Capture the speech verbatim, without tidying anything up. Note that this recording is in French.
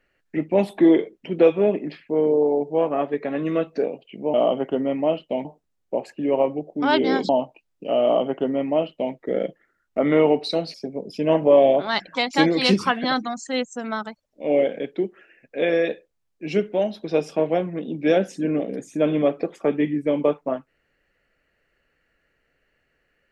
Je pense que tout d'abord, il faut voir avec un animateur, tu vois, avec le même âge, donc, parce qu'il y aura beaucoup Ouais, bien de sûr. gens euh, avec le même âge, donc euh, la meilleure option, c'est, sinon, on va, Ouais, c'est quelqu'un nous qui qui, laissera bien danser et se marrer. ouais, et tout. Et je pense que ça sera vraiment idéal si, le- si l'animateur sera déguisé en Batman.